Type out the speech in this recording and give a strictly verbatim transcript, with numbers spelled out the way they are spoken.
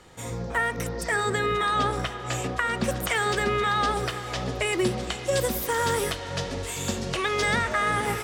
I could tell them all, I could tell them all, baby, you're the fire in my night.